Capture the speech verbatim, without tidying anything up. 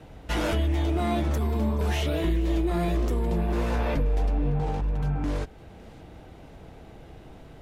谁你来读，谁你来读。